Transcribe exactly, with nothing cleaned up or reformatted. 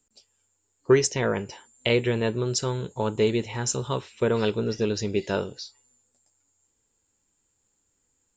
Chris Tarrant, Adrian Edmondson o David Hasselhoff fueron algunos de los invitados.